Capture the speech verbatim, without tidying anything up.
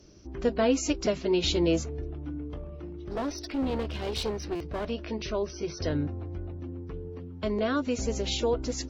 The basic definition is lost communications with body control system. And now this is a short description